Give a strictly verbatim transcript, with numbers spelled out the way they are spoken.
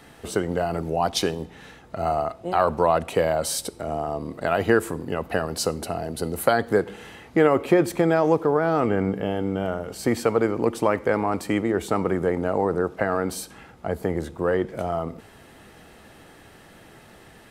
Sitting down and watching uh, yeah. our broadcast, um, and I hear from you know parents sometimes, and the fact that you know kids can now look around and, and uh, see somebody that looks like them on T V or somebody they know or their parents, I think is great. Um,